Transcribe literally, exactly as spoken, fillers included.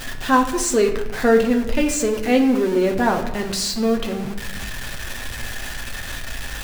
half asleep, heard him pacing angrily about and snorting.